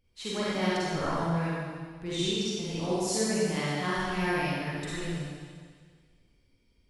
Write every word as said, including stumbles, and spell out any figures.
She went down to her own room, Brigitte and the old serving man half carrying her between them.